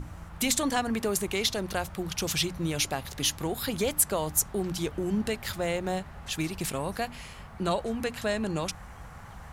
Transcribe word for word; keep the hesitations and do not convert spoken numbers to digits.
Diese Stunde haben wir mit unseren Gästen im Treffpunkt schon verschiedene Aspekte besprochen. Jetzt geht es um die unbequemen, schwierigen Fragen. Noch unbequemer, noch